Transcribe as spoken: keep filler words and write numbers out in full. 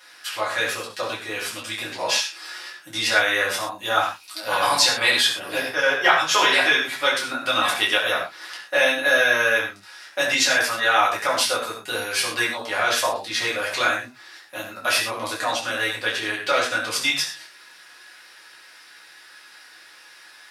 verslaggever dat ik van het weekend las. Die zei uh, van, ja... Uh, Hans-Jaap Melissen. Uh, uh, ja, sorry, ja. ik gebruikte daarna verkeerd, ja. ja. En, uh, en die zei van, ja, de kans dat het, uh, zo'n ding op je huis valt, die is heel erg klein. En als je dan ook nog de kans mee rekent dat je thuis bent of niet...